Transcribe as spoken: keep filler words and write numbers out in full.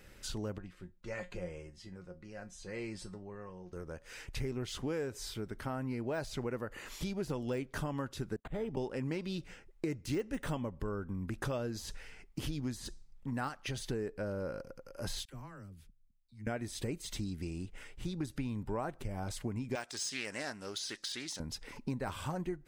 celebrity for decades, you know, the Beyoncés of the world or the Taylor Swifts or the Kanye Wests or whatever. He was a latecomer to the table, and maybe it did become a burden because he was not just a, a, a star of United States T V. He was being broadcast when he got to C N N those six seasons into one hundred